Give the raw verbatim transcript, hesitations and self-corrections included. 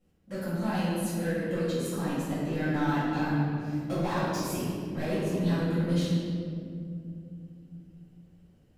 the compliance for Deutsche's clients that they are not um, allowed to see, right? So you have a permission.